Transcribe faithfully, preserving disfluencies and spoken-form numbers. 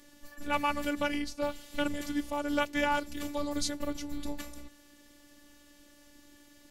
La mano del barista permette di fare il latte art che un valore sempre aggiunto.